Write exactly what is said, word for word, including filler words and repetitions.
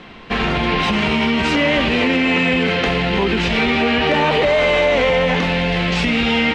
이제는 모두 힘을 다해